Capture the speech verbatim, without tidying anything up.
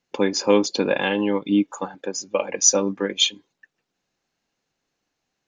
plays host to the annual E. Clampus Vita celebration.